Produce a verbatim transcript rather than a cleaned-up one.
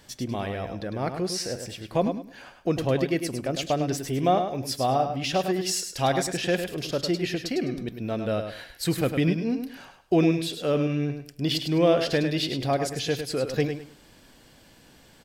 Die Maja und der Markus, herzlich willkommen. Und heute geht es um ein ganz spannendes Thema, und zwar, wie schaffe ich es, Tagesgeschäft und strategische Themen miteinander zu verbinden und ähm, nicht nur ständig im Tagesgeschäft zu ertrinken.